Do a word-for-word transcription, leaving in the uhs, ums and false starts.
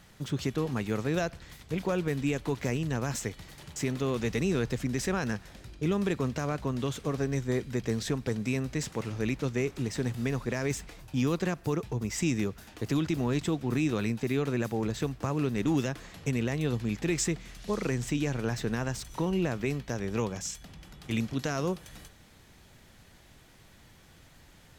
un sujeto mayor de edad, el cual vendía cocaína base, siendo detenido este fin de semana. El hombre contaba con dos órdenes de detención pendientes por los delitos de lesiones menos graves y otra por homicidio. Este último hecho ocurrido al interior de la población Pablo Neruda en el año dos mil trece por rencillas relacionadas con la venta de drogas. El imputado